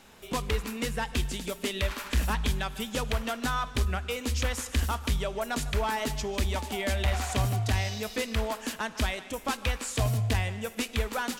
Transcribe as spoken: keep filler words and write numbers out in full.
For business I eat you feel left. I in a feel you wanna not put no interest. I feel you wanna spoil through you careless. Sometimes you feel know and try to forget. Sometimes you feel here and